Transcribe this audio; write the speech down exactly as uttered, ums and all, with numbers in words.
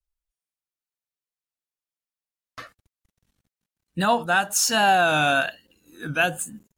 No, that's uh, that's